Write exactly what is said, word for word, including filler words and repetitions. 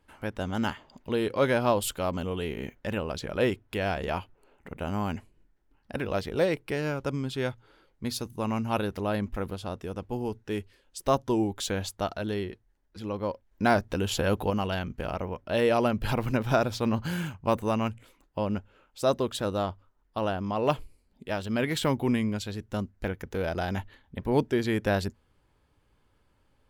vetämänä. Oli oikein hauskaa. Meillä oli erilaisia leikkejä ja tota noin, erilaisia leikkejä ja tämmöisiä, missä tota noin harjoitellaan improvisaatiota. Puhuttiin statuuksesta, eli silloin kun näyttelyssä joku on alempiarvo, ei alempiarvoinen väärä sano, vaan tota noin, on statukselta alemmalla. Ja esimerkiksi on kuningas ja sitten on pelkkä työläinen. Niin puhuttiin siitä ja sitten